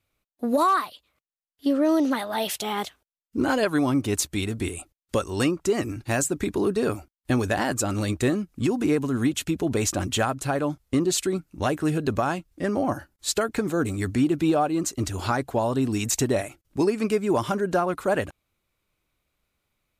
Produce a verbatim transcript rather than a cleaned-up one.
Why? You ruined my life, Dad. Not everyone gets B two B, but LinkedIn has the people who do. And with ads on LinkedIn, you'll be able to reach people based on job title, industry, likelihood to buy, and more. Start converting your B two B audience into high-quality leads today. We'll even give you a one hundred dollars credit.